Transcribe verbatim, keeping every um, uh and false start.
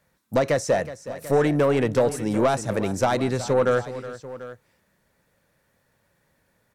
Like I said, forty million adults in the U S have an anxiety disorder.